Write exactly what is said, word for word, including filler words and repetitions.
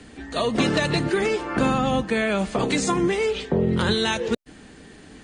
Go get that degree, go girl, focus on me. Unlock